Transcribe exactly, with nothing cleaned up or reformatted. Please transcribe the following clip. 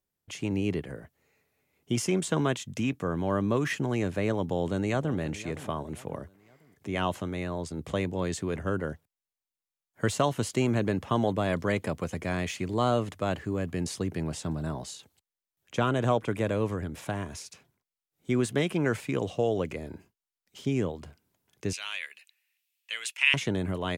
He needed her. He seemed so much deeper, more emotionally available than the other men she had fallen for, the alpha males and playboys who had hurt her. Her self-esteem had been pummeled by a breakup with a guy she loved but who had been sleeping with someone else. John had helped her get over him fast. He was making her feel whole again, healed, desired. There was passion in her life